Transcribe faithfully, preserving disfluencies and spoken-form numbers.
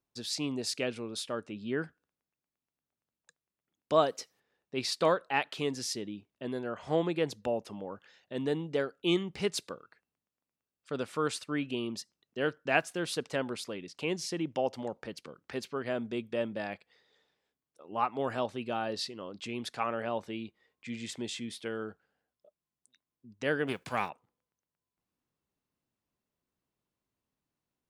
have seen this schedule to start the year. But they start at Kansas City, and then they're home against Baltimore, and then they're in Pittsburgh for the first three games. They're, that's their September slate is Kansas City, Baltimore, Pittsburgh. Pittsburgh having Big Ben back. A lot more healthy guys. You know, James Conner healthy, Juju Smith-Schuster. They're going to be a problem.